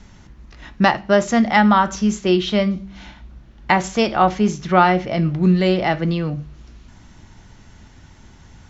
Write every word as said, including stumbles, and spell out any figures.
MacPherson M R T Station, Estate Office Drive and Boon Lay Avenue